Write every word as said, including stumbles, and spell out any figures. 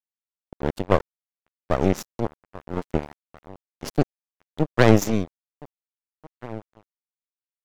but but it's not nothing. It's too too pricey.